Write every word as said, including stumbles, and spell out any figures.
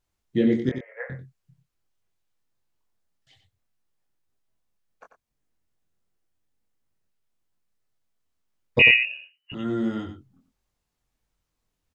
Yemekleri Ha,